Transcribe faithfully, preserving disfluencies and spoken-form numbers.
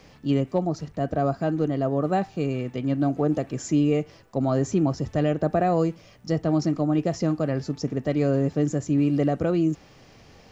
y de cómo se está trabajando en el abordaje, teniendo en cuenta que sigue, como decimos, esta alerta para hoy, ya estamos en comunicación con el subsecretario de Defensa Civil de la provincia.